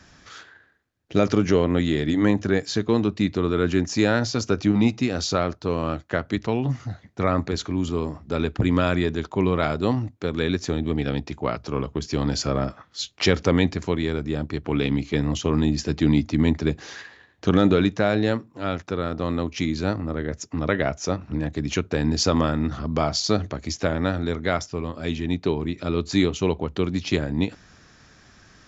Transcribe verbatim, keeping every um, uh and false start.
L'altro giorno, ieri, mentre secondo titolo dell'agenzia ANSA, Stati Uniti, assalto a Capitol, Trump escluso dalle primarie del Colorado per le elezioni duemilaventiquattro. La questione sarà certamente foriera di ampie polemiche, non solo negli Stati Uniti, mentre tornando all'Italia, altra donna uccisa, una ragazza, una ragazza neanche diciottenne, Saman Abbas, pakistana, l'ergastolo ai genitori, allo zio solo quattordici anni,